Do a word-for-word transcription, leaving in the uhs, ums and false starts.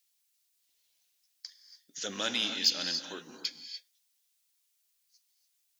The money is unimportant.